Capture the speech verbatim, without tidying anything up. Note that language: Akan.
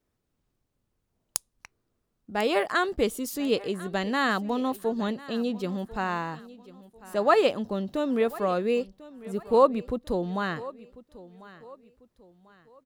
Bayer ampesi so yɛ edziban a bɔnɔfo hɔn ani gye ho paa. Sɛ wɔyɛ nkontommire frɔwee dze koobi potɔw mu a,